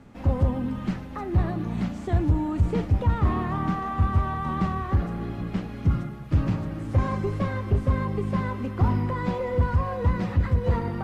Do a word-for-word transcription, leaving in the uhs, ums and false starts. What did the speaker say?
Alam sa musika. Sabi, sabi, sabi, sabi ko kay Lola ang iyong